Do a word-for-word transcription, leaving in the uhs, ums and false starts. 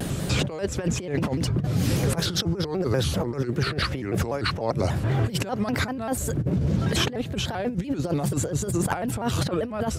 stolz, wenn es hier kommt. Was ist so Besonderes an Olympischen Spielen für euch Sportler? Ich glaube, man kann das schlecht beschreiben, wie besonders es ist. Es ist einfach immer das